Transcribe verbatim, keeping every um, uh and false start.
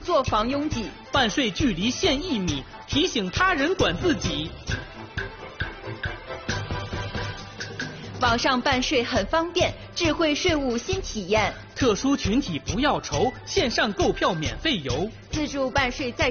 做防拥挤，半睡距离限一米，提醒他人管自己。网上办税很方便，智慧税务新体验。特殊群体不要愁，线上购票免费邮。自助办税在